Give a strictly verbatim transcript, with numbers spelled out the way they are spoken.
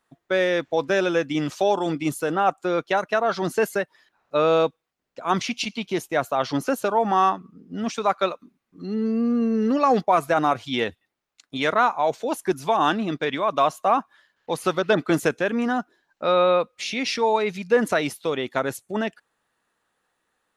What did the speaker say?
pe podelele din forum, din Senat, chiar, chiar ajunsese, am și citit chestia asta, ajunsese Roma, nu știu dacă, nu la un pas de anarhie. Era, au fost câțiva ani în perioada asta, o să vedem când se termină, și e și o evidență a istoriei care spune că